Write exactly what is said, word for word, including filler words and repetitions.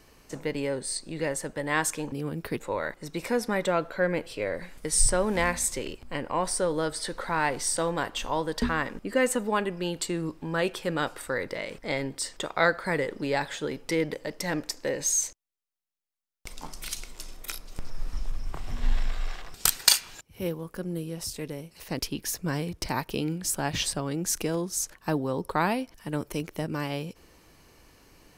videos you guys have been asking anyone for is because my dog Kermit here is so nasty and also loves to cry so much all the time. You guys have wanted me to mic him up for a day, and to our credit, we actually did attempt this. Hey, welcome to yesterday. If that takes my tacking slash sewing skills, I will cry. I don't think that my